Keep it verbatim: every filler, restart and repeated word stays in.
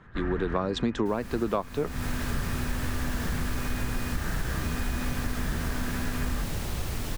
You would advise me to write to the doctor?